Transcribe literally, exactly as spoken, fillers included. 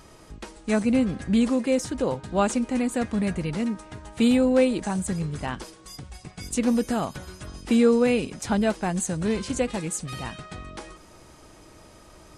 여기는 미국의 수도 워싱턴에서 보내드리는 브이오에이 방송입니다. 지금부터 브이오에이 저녁 방송을 시작하겠습니다.